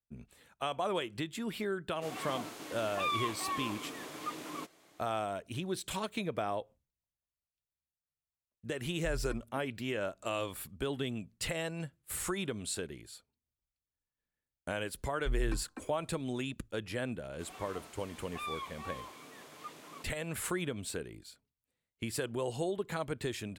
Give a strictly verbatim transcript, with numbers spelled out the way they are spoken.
Uh, by the way, did you hear Donald Trump, uh, his speech? Uh, he was talking about that he has an idea of building ten freedom cities. And it's part of his quantum leap agenda as part of twenty twenty-four campaign. ten freedom cities. He said, we'll hold a competition